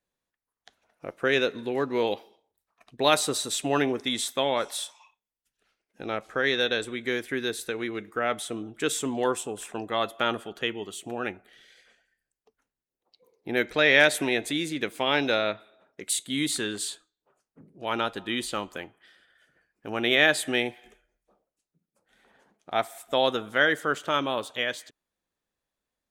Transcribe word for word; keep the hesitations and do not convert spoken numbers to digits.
I pray that the Lord will bless us this morning with these thoughts. And I pray that as we go through this, that we would grab some, just some morsels from God's bountiful table this morning. You know, Clay asked me, it's easy to find uh, excuses why not to do something. And when he asked me, I thought the very first time I was asked